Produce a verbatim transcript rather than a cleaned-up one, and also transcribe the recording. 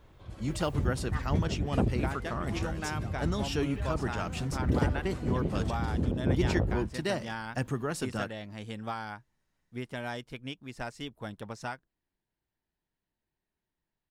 You tell Progressive how much you want to pay for car insurance, and they'll show you coverage options that fit your budget. Get your quote today at progressive. ที่แสดงให้เห็นว่าวิทยาลัยเทคนิควิชาชีพแขวงจำปาสัก